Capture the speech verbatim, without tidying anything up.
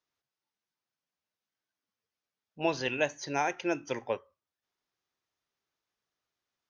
Mozilla tettnaɣ akken ad d-telqeb.